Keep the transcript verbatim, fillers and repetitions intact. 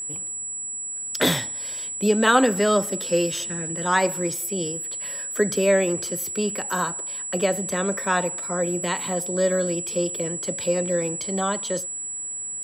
The amount of vilification that I've received for daring to speak up against a Democratic Party that has literally taken to pandering to not just